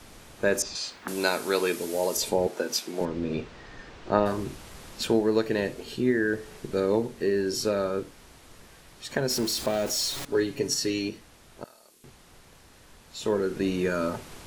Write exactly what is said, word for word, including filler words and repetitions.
That's not really the wallet's fault, that's more me. Um, so what we're looking at here, though, is uh, just kind of some spots where you can see um, sort of the uh,